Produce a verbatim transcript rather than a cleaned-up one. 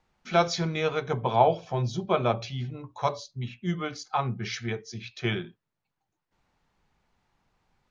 Der inflationäre Gebrauch von Superlativen kotzt mich übelst an, beschwert sich Till.